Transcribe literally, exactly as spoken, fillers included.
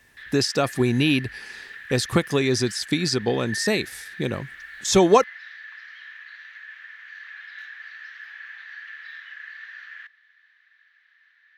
this stuff we need as quickly as it's feasible and safe, you know. So what